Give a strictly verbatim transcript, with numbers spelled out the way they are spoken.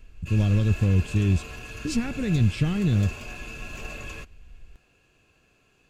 for a lot of other folks is this is happening in China.